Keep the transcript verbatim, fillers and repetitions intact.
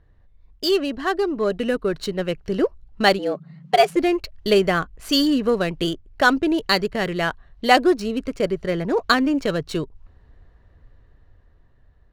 ఈ విభాగం బోర్డులో కూర్చున్న వ్యక్తులు మరియు ప్రెసిడెంట్ లేదా సిఇఒ వంటి కంపెనీ అధికారుల లఘు జీవితచరిత్రలను అందించవచ్చు.